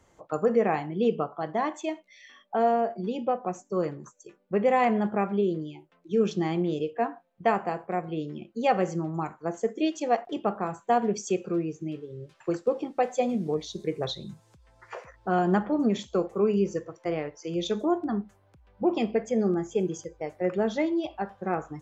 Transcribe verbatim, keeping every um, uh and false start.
Выбираем либо по дате, либо по стоимости. Выбираем направление Южная Америка, дата отправления. Я возьму март двадцать третьего и пока оставлю все круизные линии. Пусть Booking подтянет больше предложений. Напомню, что круизы повторяются ежегодно. Booking подтянул на семьдесят пять предложений от разных